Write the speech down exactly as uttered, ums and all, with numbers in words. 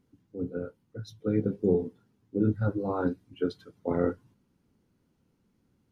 with a breastplate of gold wouldn't have lied just to acquire it.